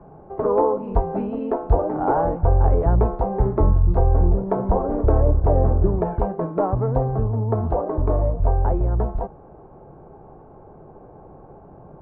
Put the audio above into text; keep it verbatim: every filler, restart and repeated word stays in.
prohibir. Ay, ay, a mí piden su doing things that lovers do.